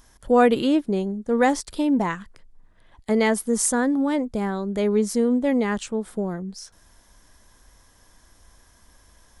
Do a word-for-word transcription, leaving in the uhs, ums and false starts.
Toward evening the rest came back, and as the sun went down they resumed their natural forms.